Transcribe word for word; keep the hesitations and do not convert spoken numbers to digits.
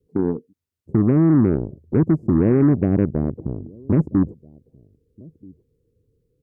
To, to learn more, visit Sierra Nevada dot com. Let's be